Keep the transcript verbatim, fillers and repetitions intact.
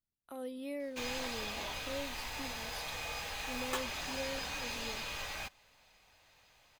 A year later, Craig's East, the married Pierre was with.